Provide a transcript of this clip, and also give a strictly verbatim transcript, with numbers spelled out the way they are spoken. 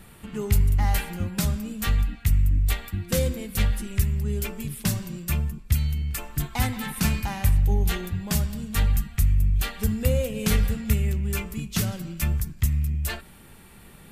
Don't have no money, then everything will be funny. And if you have oh money, the mayor, the mayor will be jolly.